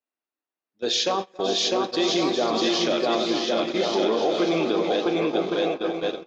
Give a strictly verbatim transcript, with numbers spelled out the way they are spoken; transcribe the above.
The shop was taking down the shutters. People were opening the opening the bed.